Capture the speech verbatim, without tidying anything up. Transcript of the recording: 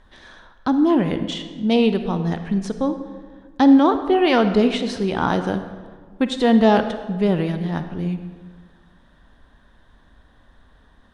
A marriage made upon that principle, and not very audaciously either, which turned out very unhappily.